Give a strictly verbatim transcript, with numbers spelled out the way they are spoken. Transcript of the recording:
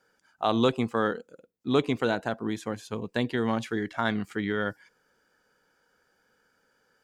uh, looking for looking for that type of resource. So thank you very much for your time and for your